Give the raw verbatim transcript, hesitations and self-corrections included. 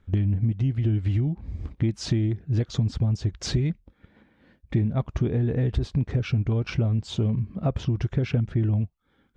den Medieval View G C sechsundzwanzig C, den aktuell ältesten Cache in Deutschland, äh, absolute Cache-Empfehlung.